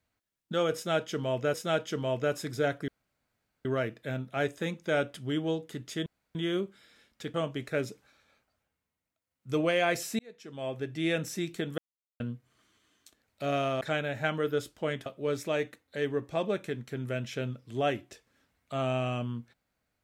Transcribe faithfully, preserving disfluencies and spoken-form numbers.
No, it's not, Jamal. That's not, Jamal. That's exactly right. And I think that we will continue to come because the way I see it, Jamal, the D N C convention, uh, kind of hammer this point, was like a Republican convention light. Um,